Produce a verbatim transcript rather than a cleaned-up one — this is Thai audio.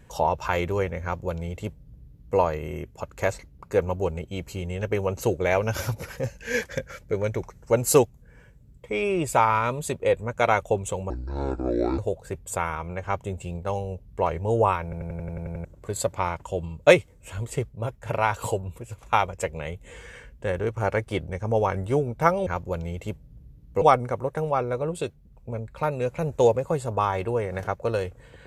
ขออภัยด้วยนะครับวันนี้ที่ปล่อยพอดแคสต์เกิดมาบ่นใน อี พี นี้นะเป็นวันศุกร์แล้วนะครับ เป็นวันศุกร์วันศุกร์ที่สามสิบเอ็ดมกราคมสองพันห้าร้อยหกสิบสามนะครับจริงๆต้องปล่อยเมื่อวานพฤษภาคมเอ้ยสามสิบมกราคมพฤษภามาจากไหนแต่ด้วยภารกิจนะครับเมื่อวานยุ่งทั้งครับวันนี้ที่วันกับรถทั้งวันแล้วก็รู้สึกมันคลั่นเนื้อคลั่นตัวไม่ค่อยสบายด้วยนะครับก็เลย